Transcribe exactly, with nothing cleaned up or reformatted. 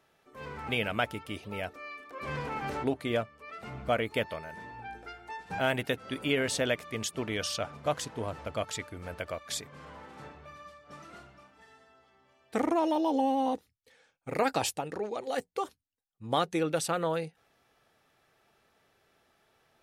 Niina Mäkikihniä. Lukija Kari Ketonen. Äänitetty Ear Selectin studiossa kaksituhattakaksikymmentäkaksi. Tralalala! Rakastan ruoanlaittoa, Matilda sanoi.